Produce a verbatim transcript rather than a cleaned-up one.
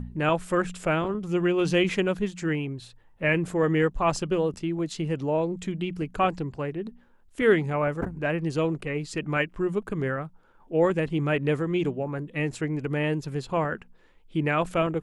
now first found the realization of his dreams, and for a mere possibility which he had long too deeply contemplated, fearing, however, that in his own case it might prove a chimera, or that he might never meet a woman answering the demands of his heart, he now found a